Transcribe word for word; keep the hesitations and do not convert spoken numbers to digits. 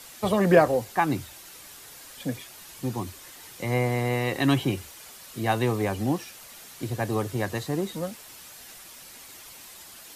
στον Ολυμπιακό. Κανείς. Συνέχισε. Λοιπόν, ε, ενοχή για δύο βιασμούς. Είχε κατηγορηθεί για τέσσερις. Ναι.